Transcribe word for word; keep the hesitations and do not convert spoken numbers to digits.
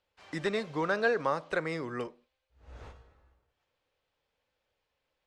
ഇതിന് ഗുണങ്ങൾ മാത്രമേ ഉള്ളൂ.